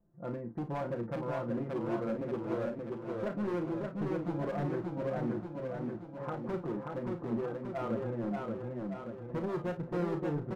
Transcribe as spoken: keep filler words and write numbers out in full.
I mean, people aren't going to come around to me, but I think it's definitely definitely people to understand how quickly things can get out of hand. To me, it's necessary is the